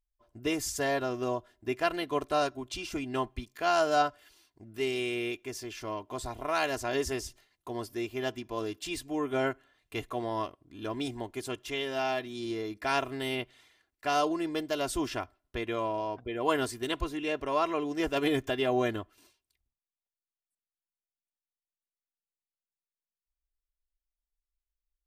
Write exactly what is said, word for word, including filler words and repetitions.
de cerdo, de carne cortada a cuchillo y no picada, de, qué sé yo, cosas raras, a veces, como si te dijera, tipo de cheeseburger, que es como lo mismo, queso cheddar y, y carne, cada uno inventa la suya, pero, pero bueno, si tenés posibilidad de probarlo algún día también estaría bueno.